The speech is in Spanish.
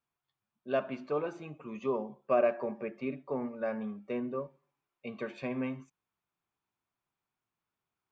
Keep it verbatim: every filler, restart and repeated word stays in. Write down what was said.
La pistola se incluyó para competir con la Nintendo Entertainment System.